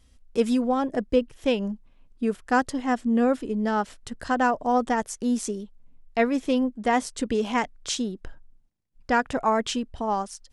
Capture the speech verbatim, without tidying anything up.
If you want a big thing, you've got to have nerve enough to cut out all that's easy, everything that's to be had cheap." Doctor Archie paused.